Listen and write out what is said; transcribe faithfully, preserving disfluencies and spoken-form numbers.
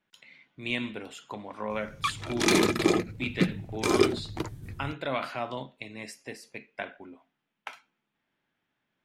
Miembros como Robert Scully y Peter Burns han trabajado en este espectáculo.